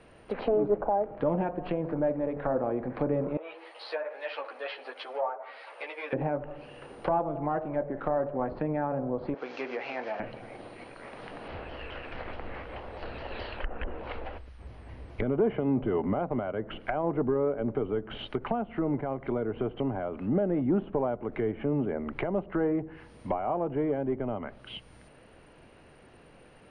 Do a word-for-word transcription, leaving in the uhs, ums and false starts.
To change the card? Don't have to change the magnetic card at all. You can put in any set of initial conditions that you want. Any of you that have problems marking up your cards, while I sing out, and we'll see if we can give you a hand at it. In addition to mathematics, algebra, and physics, the classroom calculator system has many useful applications in chemistry, biology, and economics.